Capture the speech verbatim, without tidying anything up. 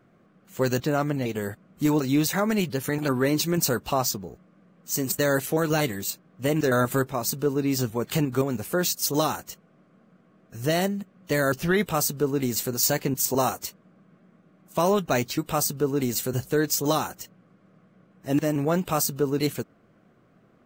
For the denominator, you will use how many different arrangements are possible. Since there are four lighters, then there are four possibilities of what can go in the first slot. Then, there are three possibilities for the second slot, followed by two possibilities for the third slot, and then one possibility for